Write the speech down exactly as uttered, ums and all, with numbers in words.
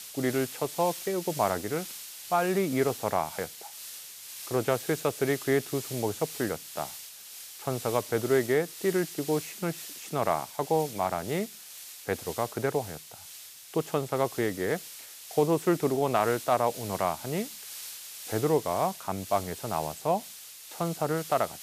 옆구리를 쳐서 깨우고 말하기를 빨리 일어서라 하였다. 그러자 쇠사슬이 그의 두 손목에서 풀렸다. 천사가 베드로에게 띠를 띠고 신을 신어라 하고 말하니 베드로가 그대로 하였다. 또 천사가 그에게 겉옷을 두르고 나를 따라오너라 하니 베드로가 감방에서 나와서 천사를 따라갔다.